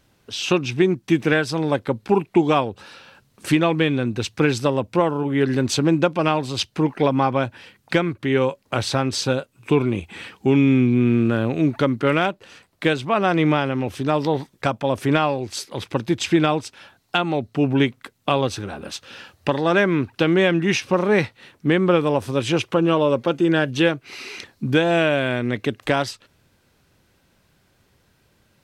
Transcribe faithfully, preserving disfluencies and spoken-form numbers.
sots vint-i-tres en la que Portugal, finalment, després de la pròrroga i el llançament de penals, es proclamava campió a Sança Torní. Un, un campionat que es va anar animant amb el final del, cap a la final, els, els partits finals, amb el públic a les grades. Parlarem també amb Lluís Ferrer, membre de la Federació Espanyola de Patinatge, de, en aquest cas,